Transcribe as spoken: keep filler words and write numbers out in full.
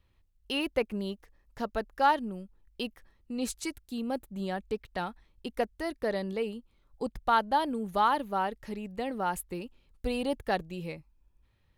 ਇਹ ਤਕਨੀਕ ਖਪਤਕਾਰ ਨੂੰ ਇੱਕ ਨਿਸ਼ਚਿਤ ਕੀਮਤ ਦੀਆਂ ਟਿਕਟਾਂ ਇਕੱਤਰ ਕਰਨ ਲਈ ਉਤਪਾਦਾਂ ਨੂੰ ਵਾਰ ਵਾਰ ਖਰੀਦਣ ਵਾਸਤੇ ਪ੍ਰੇਰਿਤ ਕਰਦੀ ਹੈ।